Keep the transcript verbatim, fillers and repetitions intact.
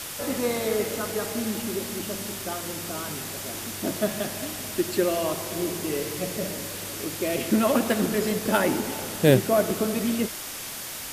Che abbia quindici diciassette venti anni, se ce l'ho tutti, ok, una volta mi presentai, eh. ricordi, con degli